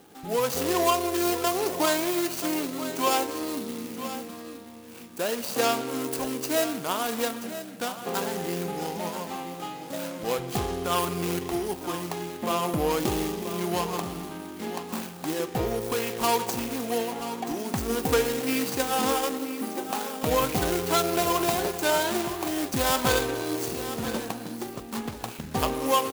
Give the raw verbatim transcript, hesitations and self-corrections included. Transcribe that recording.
我希望你能回心转意，再像从前那样的爱我。我知道你不会把我遗忘，也不会抛弃我独自飞翔。我时常留恋在你家门前，盼望